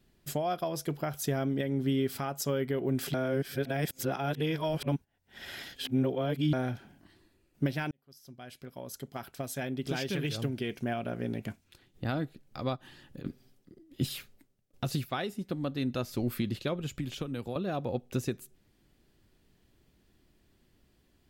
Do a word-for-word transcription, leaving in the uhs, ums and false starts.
vorher rausgebracht. Sie haben irgendwie Fahrzeuge und vielleicht Mechanicus zum Beispiel rausgebracht, was ja in die gleiche stimmt, Richtung ja. geht, mehr oder weniger. Ja, aber äh, ich, also ich weiß nicht, ob man denen das so viel, ich glaube, das spielt schon eine Rolle, aber ob das jetzt